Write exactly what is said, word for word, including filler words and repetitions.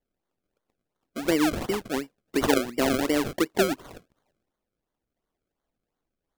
Very simple, because don't know what else to think.